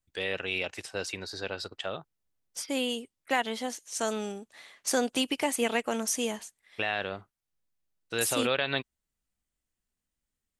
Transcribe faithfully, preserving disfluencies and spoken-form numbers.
Perry, artistas así, no sé si habrás escuchado. Sí, claro, ellas son, son típicas y reconocidas. Claro. Entonces Sí, Aurora no